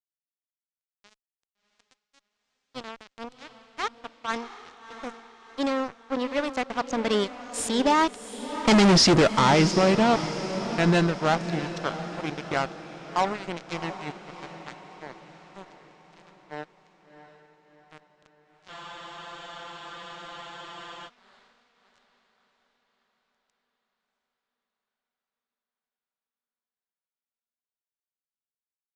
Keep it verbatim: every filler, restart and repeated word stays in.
You know, and that's the fun, because, you know, when you really start to help somebody see that, and then you see their eyes light up, and then the rest of you start putting together. How are you going to interview people?